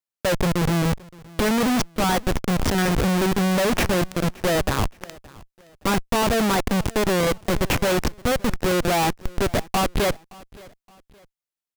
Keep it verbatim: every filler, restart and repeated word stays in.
spoken to him, Dermody's pride was concerned in leaving no trace of its whereabouts. My father might consider it as a trace perfectly left with the object